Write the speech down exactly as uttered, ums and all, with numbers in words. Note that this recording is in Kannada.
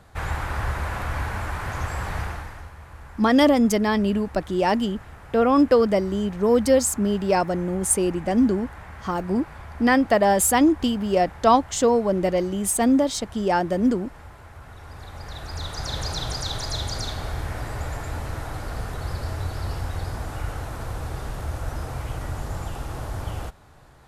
ಮನರಂಜನಾ ನಿರೂಪಕಿಯಾಗಿ ಟೊರೊಂಟೊದಲ್ಲಿ ರೋಜರ್ಸ್ ಮೀಡಿಯಾವನ್ನು ಸೇರಿದಂದು ಹಾಗೂ ನಂತರ ಸನ್ ಟಿವಿಯ ಟಾಕ್ ಶೋ ಒಂದರಲ್ಲಿ ಸಂದರ್ಶಕಿಯಾದಂದು